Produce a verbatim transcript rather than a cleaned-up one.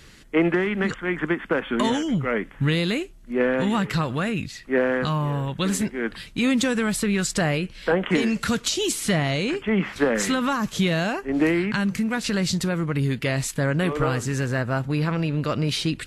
Indeed, next week's a bit special. Oh, yeah, great. Really? Yeah. Oh, yeah. I can't wait. Yeah. Oh, yeah, well, listen, good. You enjoy the rest of your stay. Thank you. In Košice, Košice, Slovakia. Indeed. And congratulations to everybody who guessed. There are no well prizes, done. as ever. We haven't even got any sheep